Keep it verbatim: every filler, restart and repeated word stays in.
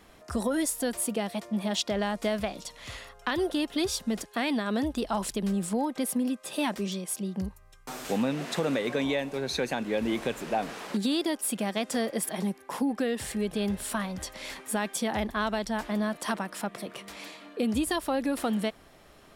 größte Zigarettenhersteller der Welt. Angeblich mit Einnahmen, die auf dem Niveau des Militärbudgets liegen. Jede Zigarette ist eine Kugel für den Feind, sagt hier ein Arbeiter einer Tabakfabrik. In dieser Folge von